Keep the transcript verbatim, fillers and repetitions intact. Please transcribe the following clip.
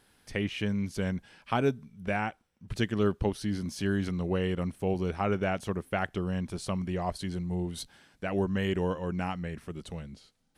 expectations, and how did that particular postseason series and the way it unfolded, how did that sort of factor into some of the offseason moves that were made or, or not made for the Twins?